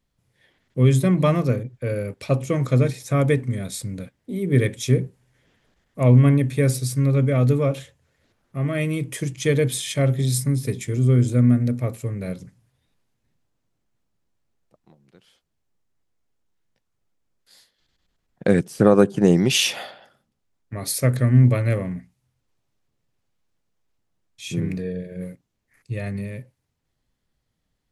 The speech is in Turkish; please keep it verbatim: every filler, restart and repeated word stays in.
O yüzden bana da e, patron kadar hitap etmiyor aslında. İyi bir rapçi. Almanya piyasasında da bir adı var. Ama en iyi Türkçe rap şarkıcısını seçiyoruz. O yüzden ben de patron derdim. Tamamdır. Evet, sıradaki neymiş? Massakra mı Baneva mı? Hmm. Şimdi yani